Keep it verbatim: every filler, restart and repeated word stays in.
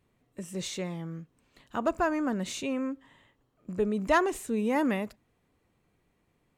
זה שהרבה פעמים אנשים במידה מסוימת